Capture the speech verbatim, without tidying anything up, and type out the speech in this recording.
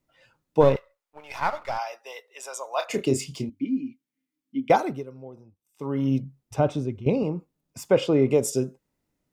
But when you have a guy that is as electric as he can be, you got to get him more than three touches a game, especially against a